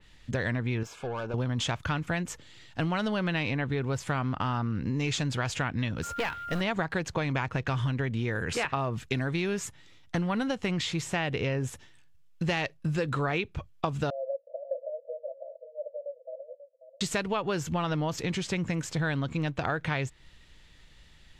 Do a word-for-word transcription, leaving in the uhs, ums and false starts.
their interviews for the Women's Chef Conference. And one of the women I interviewed was from um, Nation's Restaurant News. Yeah. And they have records going back like one hundred years yeah. of interviews. And one of the things she said is that the gripe of the... She said what was one of the most interesting things to her in looking at the archives